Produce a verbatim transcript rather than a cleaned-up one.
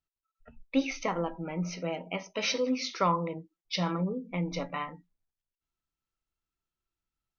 These developments were especially strong in Germany and Japan.